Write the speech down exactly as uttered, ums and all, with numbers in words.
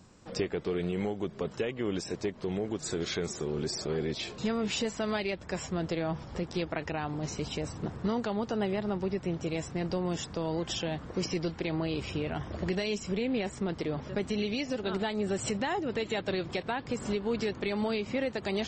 Те, которые не могут, подтягивались, а те, кто могут, совершенствовались в своей речи. Я вообще сама редко смотрю такие программы, если честно. Но кому-то, наверное, будет интересно. Я думаю, что лучше пусть идут прямые эфиры. Когда есть время, я смотрю. По телевизору, когда они заседают, вот эти отрывки. А так, если будет прямой эфир, это, конечно,